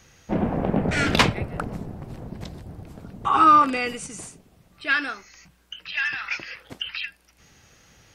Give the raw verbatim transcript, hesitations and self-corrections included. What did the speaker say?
Oh man, this is Jono. Jono.